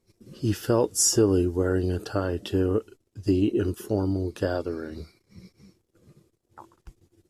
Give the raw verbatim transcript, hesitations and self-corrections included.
He felt silly wearing a tie to the informal gathering.